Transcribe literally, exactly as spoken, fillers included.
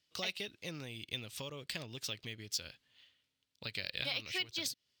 like I, it in the in the photo. It kind of looks like maybe it's a like a. I yeah, it could just